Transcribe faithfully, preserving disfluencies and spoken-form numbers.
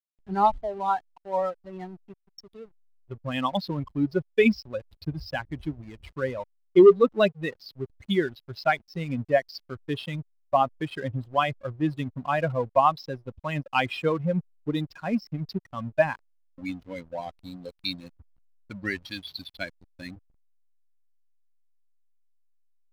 an awful lot for the young people to do. The plan also includes a facelift to the Sacagawea Trail. It would look like this, with piers for sightseeing and decks for fishing. Bob Fisher and his wife are visiting from Idaho. Bob says the plans I showed him would entice him to come back. We enjoy walking, looking at the bridges, this type of thing.